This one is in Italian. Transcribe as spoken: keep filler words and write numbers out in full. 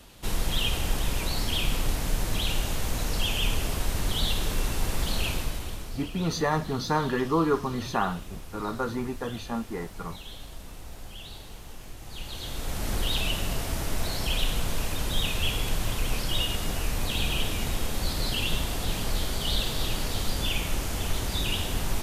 Dipinse anche un San Gregorio con i santi per la Basilica di San Pietro.